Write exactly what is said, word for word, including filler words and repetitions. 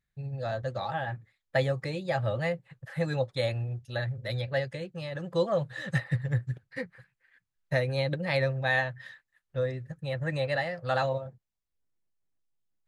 Rồi tôi gõ là Tây Du Ký giao hưởng ấy, thấy nguyên một tràng là đại nhạc Tây Du Ký, nghe đúng cuốn luôn. Thì nghe đúng hay luôn ba, tôi thích nghe thích nghe cái đấy lâu lâu.